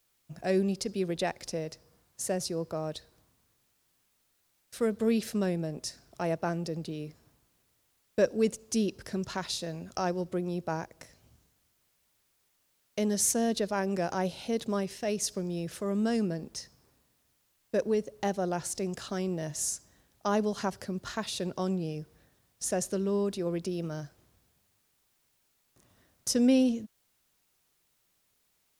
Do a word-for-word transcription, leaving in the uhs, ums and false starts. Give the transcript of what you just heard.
only to be rejected, says your God. For a brief moment I abandoned you, but with deep compassion I will bring you back. In a surge of anger I hid my face from you for a moment, but with everlasting kindness I will have compassion on you, says the Lord your Redeemer. To me,